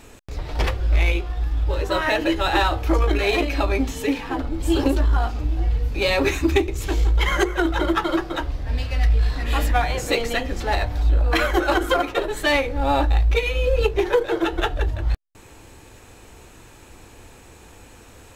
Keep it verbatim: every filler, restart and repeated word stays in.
Hey, what is our Hi. perfect night out? Probably coming to see Hans. Pizza Hut. Yeah, with Pizza Hut. That's about it. Six really. seconds left. What was I going to say? Oh, heck.